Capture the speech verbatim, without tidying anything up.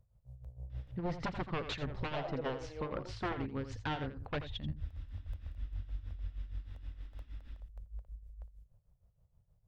It was difficult to reply to this, for authority was out of the question.